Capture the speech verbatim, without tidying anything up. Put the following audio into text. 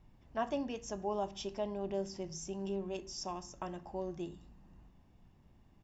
Nothing beats a bowl of Chicken Noodles with Zingy Red Sauce on a cold day